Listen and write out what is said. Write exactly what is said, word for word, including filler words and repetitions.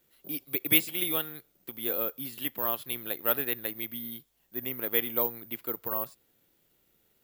it, ba- basically you want to be a easily pronounced name, like rather than like maybe the name like very long difficult to pronounce.